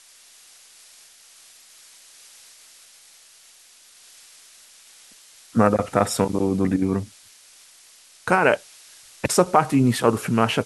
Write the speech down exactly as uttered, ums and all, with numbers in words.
na adaptação do, do livro. Cara, essa parte inicial do filme eu acho